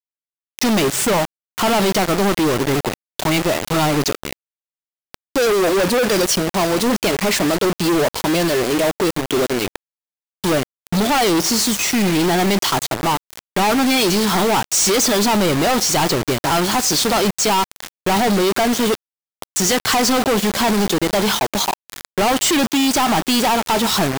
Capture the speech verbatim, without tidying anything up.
就每次哦，他那边价格都会比我这边贵，同一个同样一个酒店。对，我我就是这个情况，我就是点开什么都比我旁边的人要贵很多的那个。对，我们后来有一次是去云南那边塔城嘛，然后那天已经是很晚，携程上面也没有几家酒店，然后他只收到一家，然后我们就干脆就直接开车过去看那个酒店到底好不好。然后去了第一家嘛，第一家的话就很